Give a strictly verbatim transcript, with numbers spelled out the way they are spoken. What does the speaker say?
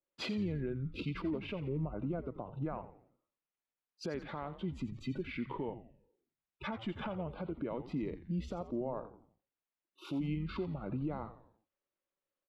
青年人提出了圣母玛利亚的榜样，在他最紧急的时刻，他去看望他的表姐伊撒伯尔。福音说玛利亚，